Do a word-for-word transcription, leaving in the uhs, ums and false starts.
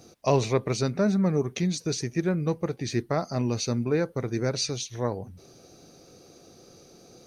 Els representants menorquins decidiren no participar en l'assemblea per diverses raons.